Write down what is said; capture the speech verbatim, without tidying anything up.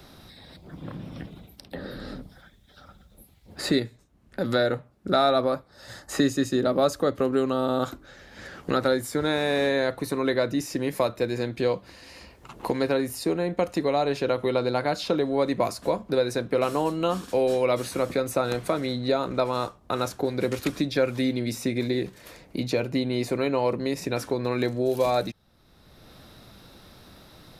Sì, è vero. Là la pa- sì, sì, sì, la Pasqua è proprio una, una tradizione a cui sono legatissimi. Infatti, ad esempio, come tradizione in particolare c'era quella della caccia alle uova di Pasqua, dove ad esempio la nonna o la persona più anziana in famiglia andava a nascondere per tutti i giardini, visti che lì i giardini sono enormi, si nascondono le uova di